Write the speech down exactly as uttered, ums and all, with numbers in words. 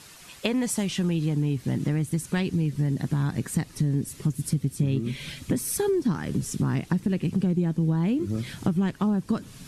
In the social media movement, there is this great movement about acceptance, positivity, mm-hmm. but sometimes, right, I feel like it can go the other way mm-hmm. of like, oh, I've got